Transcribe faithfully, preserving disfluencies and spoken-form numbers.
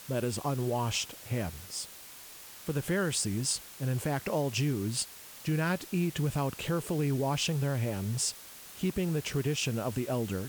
that is, unwashed hands. For the Pharisees, and in fact all Jews, do not eat without carefully washing their hands, keeping the tradition of the elder